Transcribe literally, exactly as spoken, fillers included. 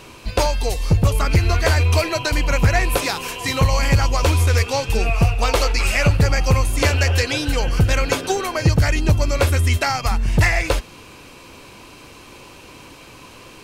Poco, no sabiendo que el alcohol no es de mi preferencia, sino lo es el agua dulce de coco. Cuando dijeron que me conocían desde niño, pero ninguno me dio cariño cuando necesitaba. ¡Hey!